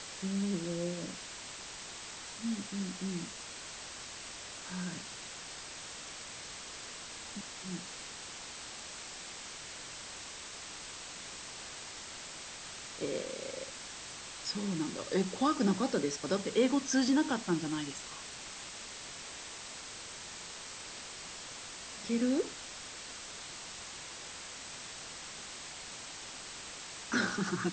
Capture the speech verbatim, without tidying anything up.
ええ、うんうんうん。はい。うん。ええ、そうなんだ。え、怖くなかったですか？だって英語通じなかったんじゃないですか？いける？